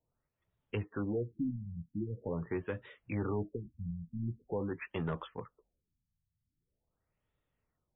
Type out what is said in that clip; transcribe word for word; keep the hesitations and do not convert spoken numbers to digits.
Estudió filología francesa y ruso en el King's College en Oxford.